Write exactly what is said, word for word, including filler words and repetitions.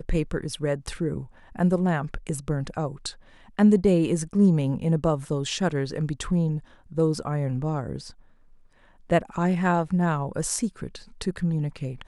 The paper is read through, and the lamp is burnt out, and the day is gleaming in above those shutters and between those iron bars, that I have now a secret to communicate.